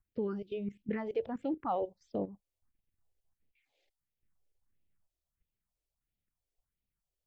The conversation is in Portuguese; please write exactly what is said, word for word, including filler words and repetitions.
doze de Brasília para São Paulo só.